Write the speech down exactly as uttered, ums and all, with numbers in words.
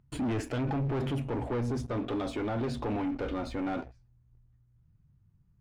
y están compuestos por jueces tanto nacionales como internacionales.